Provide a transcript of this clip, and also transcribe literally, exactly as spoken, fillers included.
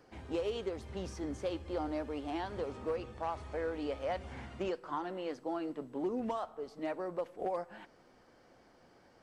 Yea, there's peace and safety on every hand. There's great prosperity ahead. The economy is going to bloom up as never before.